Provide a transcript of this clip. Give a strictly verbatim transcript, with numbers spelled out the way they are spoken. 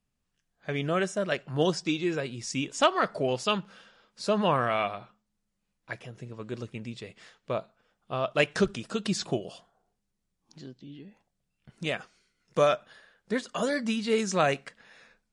Have you noticed that? Like, most stages that you see, some are cool, some some are, uh, I can't think of a good-looking D J, but, uh, like Cookie. Cookie's cool. He's a D J? Yeah. But there's other D Js, like,